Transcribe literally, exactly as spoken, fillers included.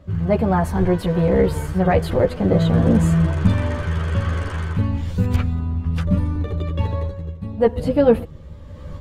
They can last hundreds of years in the right storage conditions. The particular